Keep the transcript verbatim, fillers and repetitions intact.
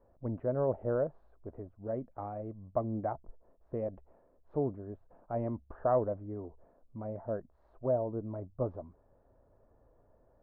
When General Harris, with his right eye bunged up, said, "Soldiers, I am proud of you," my heart swelled in my bosom.